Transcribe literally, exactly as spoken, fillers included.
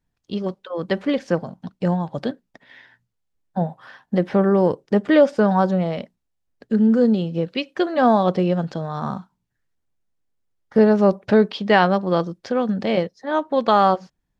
이것도 넷플릭스 영- 영화거든? 어. 근데 별로 넷플릭스 영화 중에 은근히 이게 B급 영화가 되게 많잖아. 그래서 별 기대 안 하고 나도 틀었는데 생각보다